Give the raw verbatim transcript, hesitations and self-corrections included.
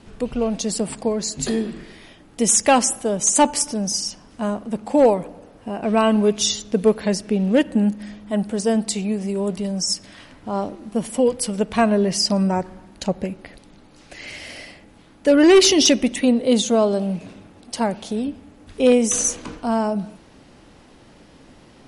book launch is, of course, to discuss the substance, uh, the core uh, around which the book has been written, and present to you, the audience, uh, the thoughts of the panelists on that topic. The relationship between Israel and Turkey is uh,